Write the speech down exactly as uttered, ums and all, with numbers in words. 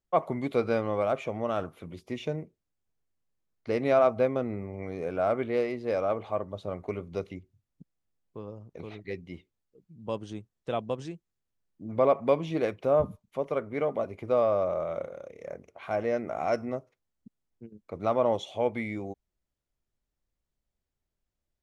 على الكمبيوتر دايما ما بلعبش عموما على في البلاي ستيشن. تلاقيني العب دايما الالعاب اللي هي ايه زي العاب الحرب مثلا كول اوف داتي، كل الحاجات دي. بابجي، تلعب بابجي؟ بلعب بابجي، لعبتها فترة كبيرة وبعد كده يعني حاليا قعدنا. كنا بنلعب انا واصحابي